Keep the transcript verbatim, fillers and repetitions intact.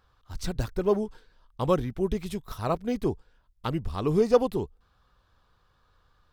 আচ্ছা ডাক্তারবাবু, আমার রিপোর্টে কিছু খারাপ নেই তো? আমি ভালো হয়ে যাব তো?